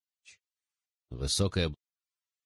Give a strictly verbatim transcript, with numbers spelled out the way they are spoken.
Высокая